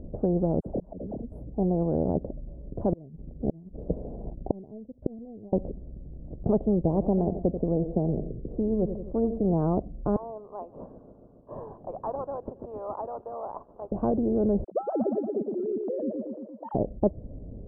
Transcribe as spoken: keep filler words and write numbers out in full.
three rows ahead of us, and they were like cuddling, you know. And I'm just wondering, like, looking back on that situation, he was freaking out. I'm like, like I don't know what to do. I don't know, like, how do you understand? I, I,